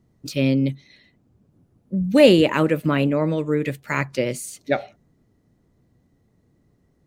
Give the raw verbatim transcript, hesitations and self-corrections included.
tin way out of my normal route of practice. Yep.